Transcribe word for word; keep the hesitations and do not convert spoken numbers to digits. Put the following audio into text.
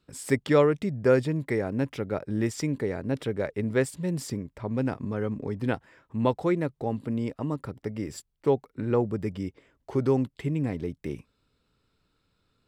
Security dozen ꯀꯌꯥ ꯅꯠꯇ꯭ꯔꯒ ꯂꯤꯁꯤꯡ ꯀꯌꯥ ꯅꯠꯇ꯭ꯔꯒ ꯏꯟꯚꯦꯁꯠꯃꯦꯟꯠꯁꯤꯡ ꯊꯝꯕꯅ ꯃꯔꯝ ꯑꯣꯏꯗꯨꯅ ꯃꯈꯣꯏꯅ ꯀꯝꯄꯅꯤ ꯑꯃꯈꯛꯇꯒꯤ ꯁ꯭ꯇꯣꯛ ꯂꯧꯕꯗꯒꯤ ꯈꯨꯗꯣꯡꯊꯤꯅꯤꯡꯉꯥꯏ ꯂꯩꯇꯦ꯫